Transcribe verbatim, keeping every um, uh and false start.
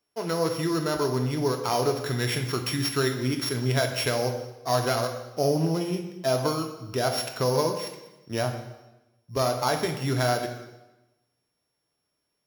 I don't know if you remember when you were out of commission for two straight weeks and we had Chell as our only ever guest co-host. Yeah. But I think you had